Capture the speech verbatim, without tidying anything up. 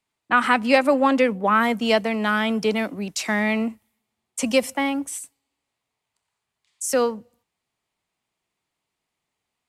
Now, have you ever wondered why the other nine didn't return to give thanks? So